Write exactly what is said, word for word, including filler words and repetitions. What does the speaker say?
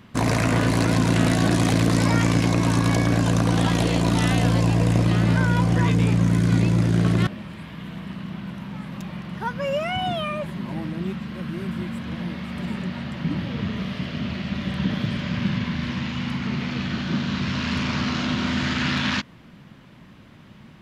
Pretty neat. Cover your ears. Oh, no need to have music.